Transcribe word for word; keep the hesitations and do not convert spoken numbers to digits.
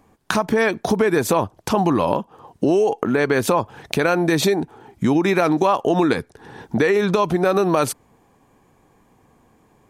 카페 코벳에서 텀블러, 오랩에서 계란 대신 요리란과 오믈렛, 내일 더 빛나는 마스크